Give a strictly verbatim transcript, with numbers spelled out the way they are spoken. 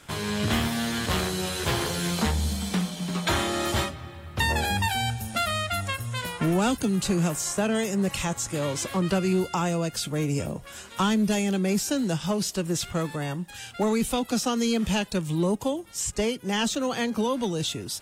Welcome to Health Center in the Catskills on W I O X Radio. I'm Diana Mason, the host of this program, where we focus on the impact of local, state, national, and global issues